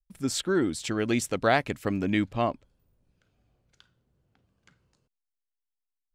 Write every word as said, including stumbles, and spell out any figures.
the screws to release the bracket from the new pump.